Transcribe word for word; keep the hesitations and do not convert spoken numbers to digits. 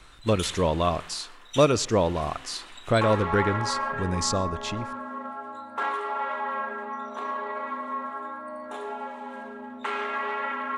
"Let us draw lots, let us draw lots," cried all the brigands when they saw the chief.